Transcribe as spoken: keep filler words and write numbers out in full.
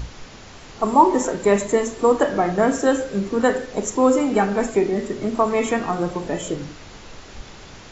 Among the suggestions floated by nurses included exposing younger students to information on the profession.